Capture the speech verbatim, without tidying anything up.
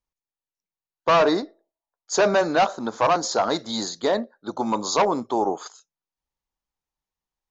Paris d tamanaɣt n Fransa i d-yezgan deg umenẓaw n Turuft.